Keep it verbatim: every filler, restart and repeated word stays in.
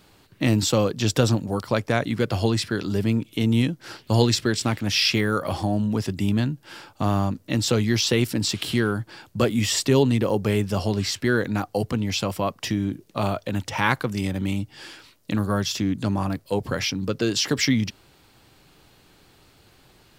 And so it just doesn't work like that. You've got the Holy Spirit living in you. The Holy Spirit's not going to share a home with a demon. Um, and so you're safe and secure, but you still need to obey the Holy Spirit and not open yourself up to uh, an attack of the enemy in regards to demonic oppression. But the scripture you